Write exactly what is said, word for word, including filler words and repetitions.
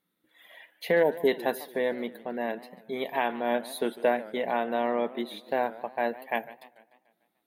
چرا که تصویر می‌کند این عمل سوزدهی الان را بیشتر خواهد کرد.